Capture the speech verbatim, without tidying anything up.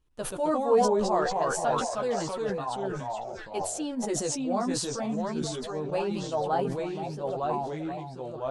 The four-voiced part has such clearness revolved. It seems as if warm spring leaves were waving the life leaves of the palm.